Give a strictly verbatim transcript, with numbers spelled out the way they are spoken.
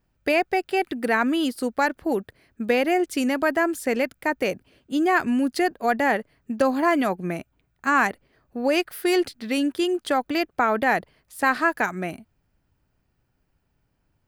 ᱯᱮ ᱯᱮᱠᱮᱴ ᱜᱨᱟᱢᱤ ᱥᱩᱯᱟᱨᱯᱷᱩᱰ ᱵᱮᱨᱮᱞ ᱪᱤᱱᱟ ᱵᱟᱫᱟᱢ ᱥᱮᱞᱮᱫ ᱠᱟᱛᱮᱫ ᱤᱧᱟᱜ ᱢᱩᱪᱟᱹᱫ ᱚᱨᱰᱟᱨ ᱫᱚᱲᱦᱟ ᱧᱚᱜᱽ ᱢᱮ ᱟᱨ ᱣᱮᱠᱯᱷᱤᱞᱰ ᱰᱨᱤᱝᱠᱤᱝ ᱪᱳᱠᱞᱮᱴ ᱯᱟᱣᱰᱟᱨ ᱥᱟᱦᱟ ᱠᱟᱜ ᱢᱮ ᱾